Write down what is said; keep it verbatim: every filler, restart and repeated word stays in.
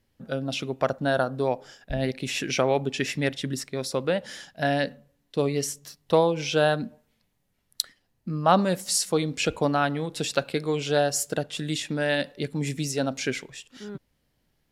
naszego partnera do jakiejś żałoby czy śmierci bliskiej osoby, to jest to, że mamy w swoim przekonaniu coś takiego, że straciliśmy jakąś wizję na przyszłość.